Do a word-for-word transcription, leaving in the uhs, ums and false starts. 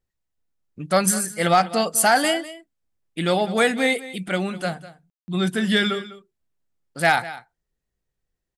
Entonces el vato sale y luego vuelve y pregunta, ¿dónde está el hielo? O sea,